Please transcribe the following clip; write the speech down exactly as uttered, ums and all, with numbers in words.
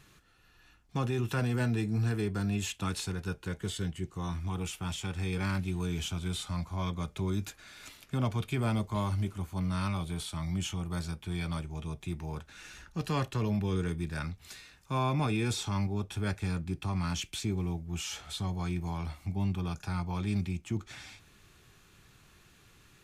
Ma délutáni vendégünk nevében is nagy szeretettel köszöntjük a Marosvásárhelyi Rádió és az Összhang hallgatóit. Jó napot kívánok, a mikrofonnál az Összhang műsorvezetője, Nagybodó Tibor. A tartalomból röviden. A mai összhangot Vekerdi Tamás pszichológus szavaival, gondolatával indítjuk.